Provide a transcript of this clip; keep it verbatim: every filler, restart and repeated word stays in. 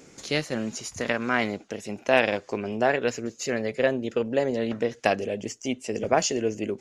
La Chiesa non insisterà mai nel presentare e raccomandare la soluzione dei grandi problemi della libertà, della giustizia, della pace e dello sviluppo.